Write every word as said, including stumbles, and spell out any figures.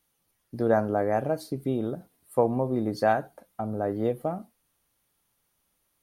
Durant la Guerra Civil fou mobilitzat amb la lleva.